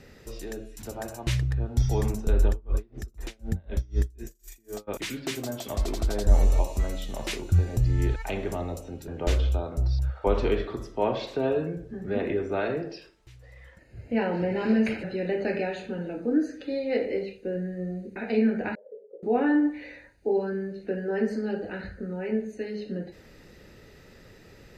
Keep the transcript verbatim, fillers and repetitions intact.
sie dabei haben zu können und äh, darüber reden zu können, wie es ist für geflüchtete Menschen aus der Ukraine und auch Menschen aus der Ukraine, die eingewandert sind in Deutschland. Wollt ihr euch kurz vorstellen, mhm. wer ihr seid? Ja, mein Name ist Violetta Gerschmann-Labunski. Ich bin einundachtzig geboren und bin neunzehnhundertachtundneunzig mit